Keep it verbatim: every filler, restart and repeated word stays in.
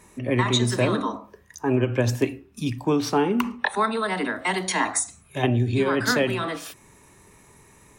Editing Actions cell. Available. I'm going to press the equal sign. Formula editor, edit text. And you hear you it said